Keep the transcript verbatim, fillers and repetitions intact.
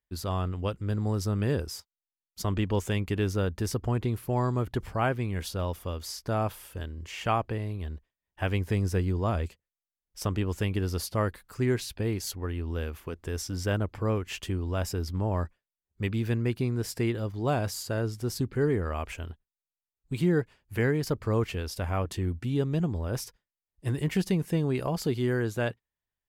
on what minimalism is. Some people think it is a disappointing form of depriving yourself of stuff and shopping and having things that you like. Some people think it is a stark, clear space where you live with this Zen approach to less is more, maybe even making the state of less as the superior option. We hear various approaches to how to be a minimalist, and the interesting thing we also hear is that